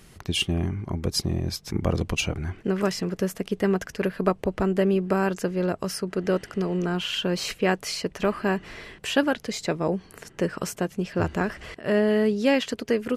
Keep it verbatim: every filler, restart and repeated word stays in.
faktycznie obecnie jest bardzo potrzebny. No właśnie, bo to jest taki temat, który chyba po pandemii bardzo wiele osób dotknął. Nasz świat się trochę przewartościował w tych ostatnich latach. Ja jeszcze tutaj wrócę